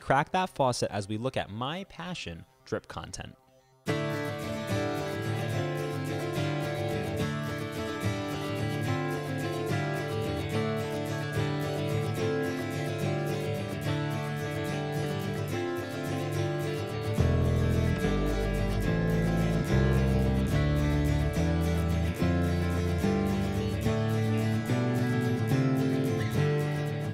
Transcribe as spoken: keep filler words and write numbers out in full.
Crack that faucet as we look at my passion, drip content.